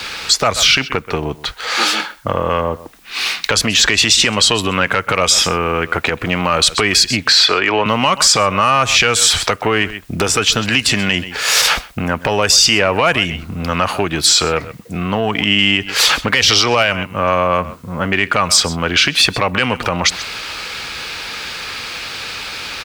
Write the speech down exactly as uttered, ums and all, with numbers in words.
Starship – это вот э, космическая система, созданная как раз, э, как я понимаю, SpaceX Илона Маска. Она сейчас в такой достаточно длительной полосе аварий находится. Ну и мы, конечно, желаем э, американцам решить все проблемы, потому что